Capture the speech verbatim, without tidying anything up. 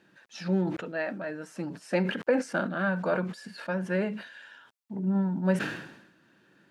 junto, né? Mas assim, sempre pensando, ah, agora eu preciso fazer uma